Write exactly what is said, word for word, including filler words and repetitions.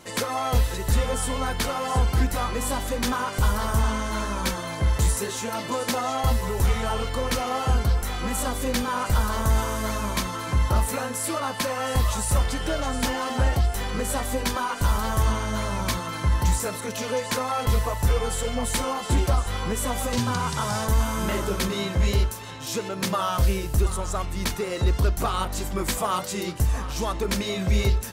J'ai tiré sur la corde, putain, mais ça fait mal. Tu sais, je suis un bonhomme, nourri à le colonne, mais ça fait mal. Un flingue sur la tête, je suis sorti de la merde, mais, mais ça fait mal. Tu sais ce que tu récoltes, je veux pas pleurer sur mon sort, putain, mais ça fait mal. Mai deux mille huit, je me marie, deux cents invités, les préparatifs me fatiguent. Juin deux mille huit,